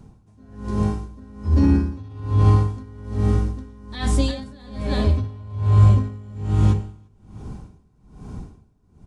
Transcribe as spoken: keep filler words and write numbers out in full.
Así es.